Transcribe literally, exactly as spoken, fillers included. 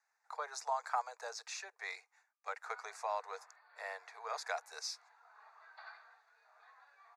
Quite as long comment as it should be, but quickly followed with, "And who else got this?"